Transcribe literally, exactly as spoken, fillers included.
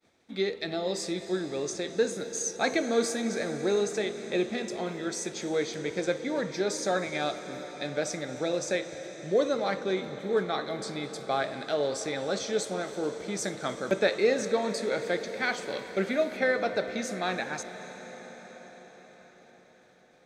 Get an L L C for your real estate business. Like in most things in real estate, it depends on your situation, because if you are just starting out investing in real estate, more than likely you are not going to need to buy an L L C unless you just want it for peace and comfort, but that is going to affect your cash flow. But if you don't care about the peace of mind aspect,